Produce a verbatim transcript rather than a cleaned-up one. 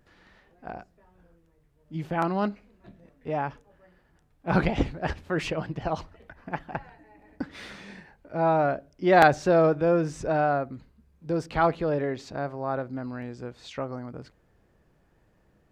Uh, you found one? Yeah. Okay, for show and tell. uh, yeah, so those um, those calculators, I have a lot of memories of struggling with those.